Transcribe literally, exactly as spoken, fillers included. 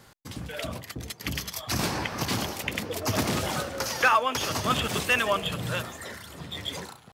لا وان شوت وان شوت والثاني وان شوت.